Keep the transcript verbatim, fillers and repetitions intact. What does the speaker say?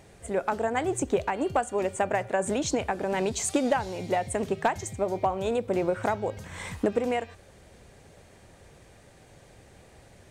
Агроаналитики, они позволят собрать различные агрономические данные для оценки качества выполнения полевых работ. Например,